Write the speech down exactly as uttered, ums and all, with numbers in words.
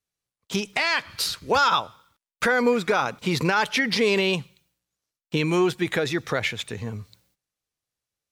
He acts. Wow. Prayer moves God. He's not your genie. He moves because you're precious to him.